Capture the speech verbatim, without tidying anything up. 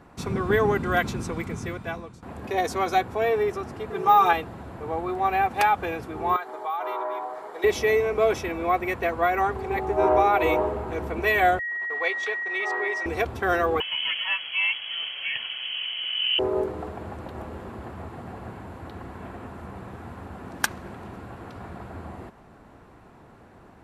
From the rearward direction so we can see what that looks like. Okay, so as I play these, let's keep in mind that what we want to have happen is we want the body to be initiating the motion, and we want to get that right arm connected to the body, and from there, the weight shift, the knee squeeze, and the hip turn are what